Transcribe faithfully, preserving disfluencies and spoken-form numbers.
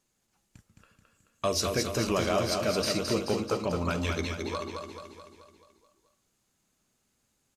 Als efectes legals, cada cicle compta com un any agrícola.